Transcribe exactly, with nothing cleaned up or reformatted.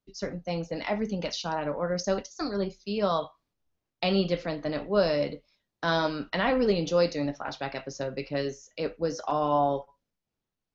certain things and everything gets shot out of order. So it doesn't really feel any different than it would. Um, and I really enjoyed doing the flashback episode because it was all